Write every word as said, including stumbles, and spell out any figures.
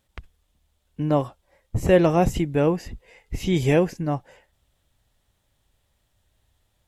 neɣ talɣa tibawt, tigawt neɣ